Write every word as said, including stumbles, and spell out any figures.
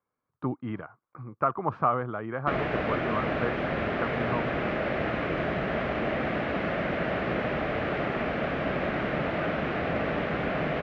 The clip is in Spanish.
tu ira. Tal como sabes, la ira es algo que puede llevarte en un camino